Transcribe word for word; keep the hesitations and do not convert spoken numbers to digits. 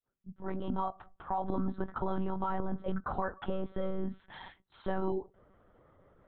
bringing up problems with colonial violence in court cases. So